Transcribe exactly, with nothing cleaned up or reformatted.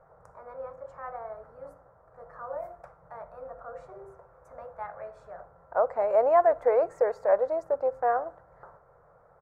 And then you have to try to use the color uh, in the potions to make that ratio. Okay, any other tricks or strategies that you found?